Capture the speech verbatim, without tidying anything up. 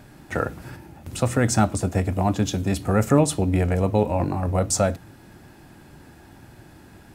Sure. Software examples that take advantage of these peripherals will be available on our website.